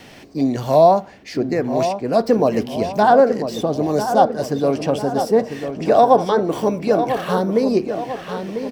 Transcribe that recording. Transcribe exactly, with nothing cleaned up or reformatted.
اینها شده مشکلات مالکیه. و الان سازمان ثبت از هزار و چهارصد و سه میگه آقا من میخوام بیام همه